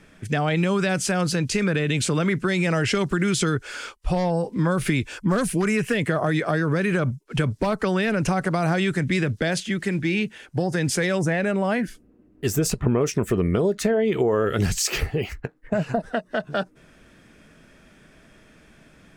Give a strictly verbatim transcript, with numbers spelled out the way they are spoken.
Now, I know that sounds intimidating, so let me bring in our show producer, Paul Murphy. Murph, what do you think? Are, are you are you ready to, to buckle in and talk about how you can be the best you can be, both in sales and in life? Is this a promotion for the military or... That's kidding.